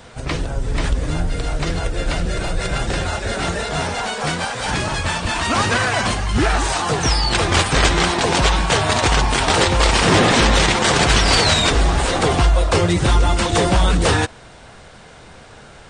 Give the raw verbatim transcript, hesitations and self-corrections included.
थोड़ी ज्यादा मुझे